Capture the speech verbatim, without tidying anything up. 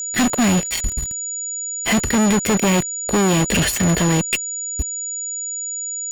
ar gwaith, heb gymryd dyddiau gwyliau dros y Nadolig.